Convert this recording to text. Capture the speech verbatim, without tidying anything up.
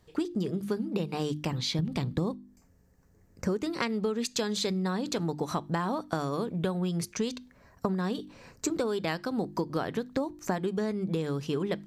quyết những vấn đề này càng sớm càng tốt. Thủ tướng Anh Boris Johnson nói trong một cuộc họp báo ở Downing Street, ông nói, chúng tôi đã có một cuộc gọi rất tốt và đôi bên đều hiểu lập